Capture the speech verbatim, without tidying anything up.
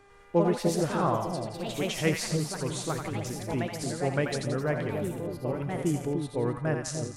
Or it is the heart, which hastens or slackens its beats, or makes them irregular, or enfeebles or augments them.